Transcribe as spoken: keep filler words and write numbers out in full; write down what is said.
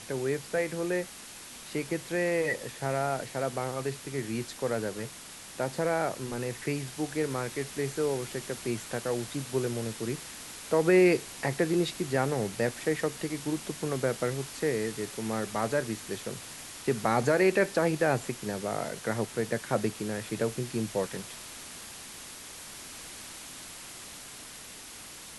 একটা ওয়েবসাইট হলে সেক্ষেত্রে সারা সারা বাংলাদেশ থেকে রিচ করা যাবে। তাছাড়া মানে ফেসবুকের মার্কেট প্লেসেও অবশ্যই একটা পেজ থাকা উচিত বলে মনে করি। তবে একটা জিনিস কি জানো, ব্যবসায় সব থেকে গুরুত্বপূর্ণ ব্যাপার হচ্ছে যে তোমার বাজার বিশ্লেষণ, যে বাজারে এটার চাহিদা আছে কিনা বা গ্রাহকরা এটা খাবে কিনা সেটাও কিন্তু ইম্পর্টেন্ট।